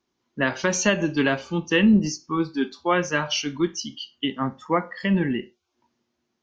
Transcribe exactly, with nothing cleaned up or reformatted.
La façade de la fontaine dispose de trois arches gothiques et un toit crénelé.